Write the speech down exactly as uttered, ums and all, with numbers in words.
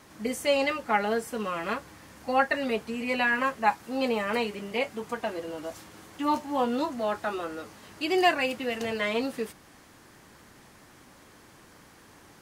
ഡിസൈനും കളേഴ്സുമാണ്. Cotton material ആണ്. ഇങ്ങനെയാണ് ഇതിന്റെ ദുപ്പട്ട വരുന്നത്. ടോപ്പ് വന്നു, ബോട്ടം വന്നു. ഇതിന്റെ റേറ്റ് വരുന്നത് നയൻ ഫിഫ്റ്റി